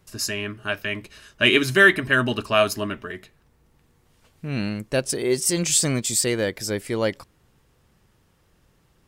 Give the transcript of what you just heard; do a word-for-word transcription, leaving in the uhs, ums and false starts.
the same, I think. Like, it was very comparable to Cloud's Limit Break. Hmm, that's it's interesting that you say that, because I feel like